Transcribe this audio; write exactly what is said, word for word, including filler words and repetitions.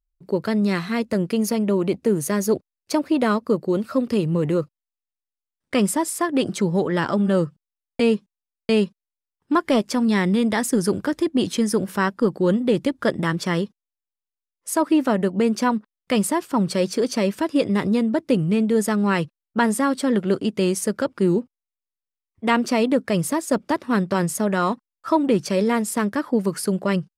của căn nhà hai tầng kinh doanh đồ điện tử gia dụng, trong khi đó cửa cuốn không thể mở được. Cảnh sát xác định chủ hộ là ông N. T. T. Mắc kẹt trong nhà nên đã sử dụng các thiết bị chuyên dụng phá cửa cuốn để tiếp cận đám cháy. Sau khi vào được bên trong, cảnh sát phòng cháy chữa cháy phát hiện nạn nhân bất tỉnh nên đưa ra ngoài, bàn giao cho lực lượng y tế sơ cấp cứu. Đám cháy được cảnh sát dập tắt hoàn toàn sau đó, không để cháy lan sang các khu vực xung quanh.